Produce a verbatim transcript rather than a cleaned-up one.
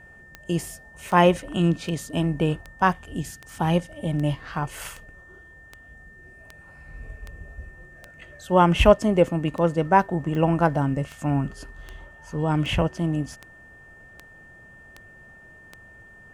is five inches and the back is five and a half. So I'm shortening the front because the back will be longer than the front, so I'm shortening it.